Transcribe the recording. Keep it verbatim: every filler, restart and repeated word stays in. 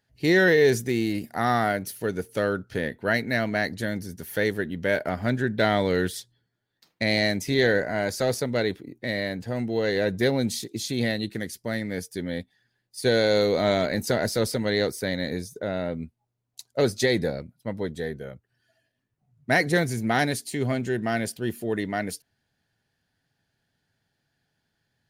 Here is the odds for the third pick. Right now, Mac Jones is the favorite. You bet one hundred dollars. And here, I uh, saw somebody, and homeboy, uh, Dylan Sheehan, you can explain this to me. So, uh, and so I saw somebody else saying it is, um, oh, it's J-Dub. It's my boy J-Dub. Mac Jones is minus two hundred, minus three forty, minus